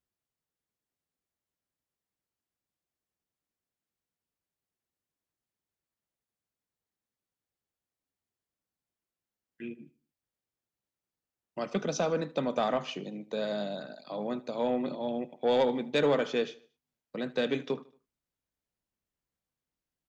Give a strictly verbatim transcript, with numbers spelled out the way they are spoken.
ما الفكرة صعبة ان انت ما تعرفش انت، او انت هو هو هو متداري ورا شاشة، ولا انت قابلته؟